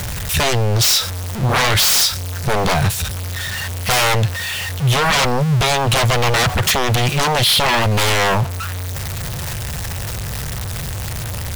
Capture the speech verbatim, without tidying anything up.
things worse than death. And you are being given an opportunity in the here and now